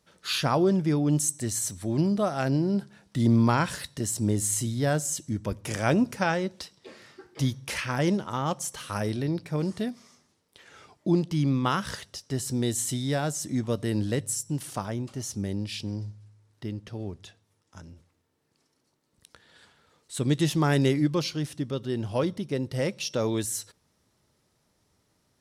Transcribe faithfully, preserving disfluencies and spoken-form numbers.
Schauen wir uns das Wunder an, die Macht des Messias über Krankheit, die kein Arzt heilen konnte, und die Macht des Messias über den letzten Feind des Menschen, den Tod, an. Somit ist meine Überschrift über den heutigen Text aus